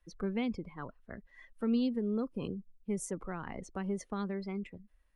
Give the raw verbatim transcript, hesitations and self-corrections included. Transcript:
was prevented, however, from even looking his surprise by his father's entrance.